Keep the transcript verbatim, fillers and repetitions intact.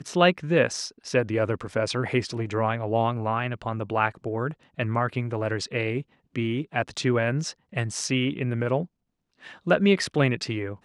"It's like this," said the other professor, hastily drawing a long line upon the blackboard and marking the letters A, B at the two ends, and C in the middle. "Let me explain it to you.